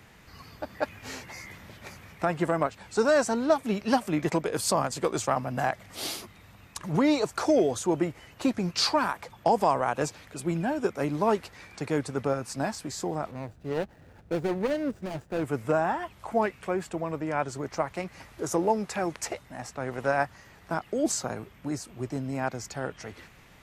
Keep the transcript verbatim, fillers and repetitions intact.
Thank you very much. So there's a lovely, lovely little bit of science. I've got this around my neck. We, of course, will be keeping track of our adders because we know that they like to go to the bird's nest. We saw that last year. There's a wren's nest over there, quite close to one of the adders we're tracking. There's a long-tailed tit nest over there. That also is within the adder's territory.